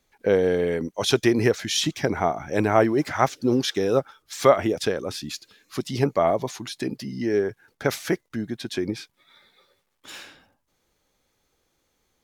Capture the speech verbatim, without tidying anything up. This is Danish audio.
Øh, og så den her fysik, han har. Han har jo ikke haft nogen skader før her til allersidst, fordi han bare var fuldstændig øh, perfekt bygget til tennis.